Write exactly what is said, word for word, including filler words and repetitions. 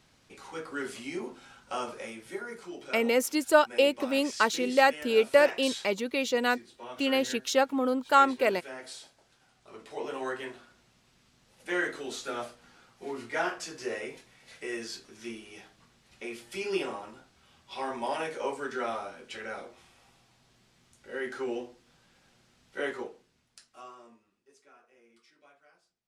एनएसडीचो एक विंग आशिल्ल्या theatre in एज्युकेशनांत तिणें शिक्षक म्हणून काम केलें. Very cool stuff. What we've got today is the Aphelion Harmonic Overdrive. Check it out. Very cool. Very cool.